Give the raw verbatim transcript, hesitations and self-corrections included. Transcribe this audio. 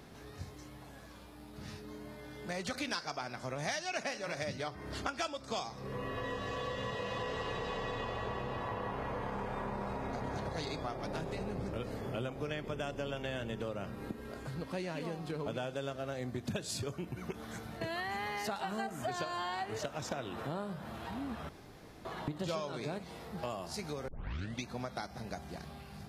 Medyo kinakabahan ako. Rogelio, Rogelio, Rogelio. Ang gamot ko. Ano kaya ipapadala? Al alam ko na yung padadala na yan, ni Dora. Ano kaya yan, Joe? Padadala ka ng imbitasyon. Eh, saan? Sa, sa kasal. Ha? Imbitasyon agad? Oh. Siguro, hindi ko matatanggap yan.